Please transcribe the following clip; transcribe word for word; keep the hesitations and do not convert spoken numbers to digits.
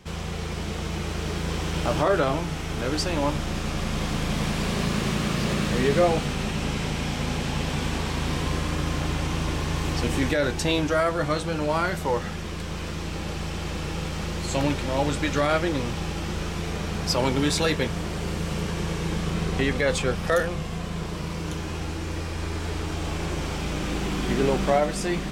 I've heard of them, never seen one. There you go. So if you've got a team driver, husband and wife, or someone can always be driving and someone can be sleeping. Here you've got your curtain. Give you a little privacy.